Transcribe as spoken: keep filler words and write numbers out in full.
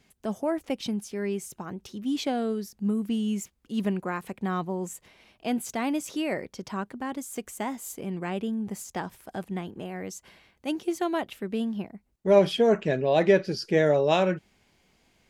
The horror fiction series spawned T V shows, movies, even graphic novels, and Stein is here to talk about his success in writing the stuff of nightmares. Thank you so much for being here. Well, sure, Kendall. I get to scare a lot of